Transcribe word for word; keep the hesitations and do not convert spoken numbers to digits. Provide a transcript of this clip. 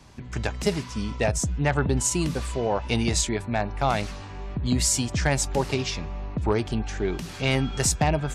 productivity that's never been seen before in the history of mankind, you see transportation breaking through. In the span of a